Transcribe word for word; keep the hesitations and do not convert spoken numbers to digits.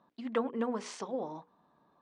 You don't know a soul.